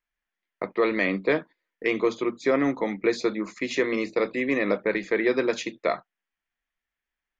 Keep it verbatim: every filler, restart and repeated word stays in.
Attualmente è in costruzione un complesso di uffici amministrativi nella periferia della città.